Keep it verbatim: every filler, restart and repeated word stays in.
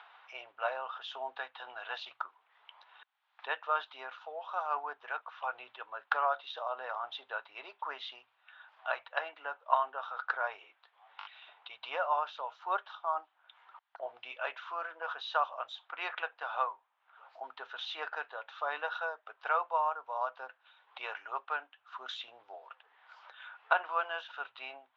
en bly hul gesondheid in risiko. Dit was deur volgehoue druk van die Demokratiese Alliansie dat hierdie kwessie uiteindelik aandag gekry het. Die D A sal voortgaan om die uitvoerende gesag aanspreeklik te hou, om te verseker dat veilige, betroubare water deurlopend voorsien word. Inwoners verdien